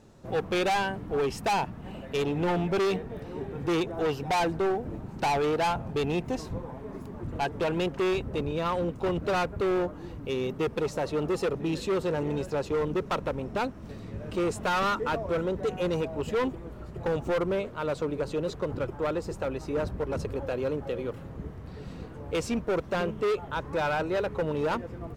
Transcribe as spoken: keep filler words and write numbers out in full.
Opera o está el nombre de Osvaldo Tavera Benítez. Actualmente tenía un contrato eh, de prestación de servicios en la administración departamental que estaba actualmente en ejecución conforme a las obligaciones contractuales establecidas por la Secretaría del Interior. Es importante aclararle a la comunidad